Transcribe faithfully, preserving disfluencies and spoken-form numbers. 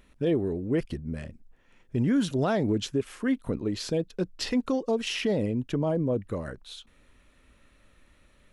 They were wicked men, and used language that frequently sent a tinkle of shame to my mudguards.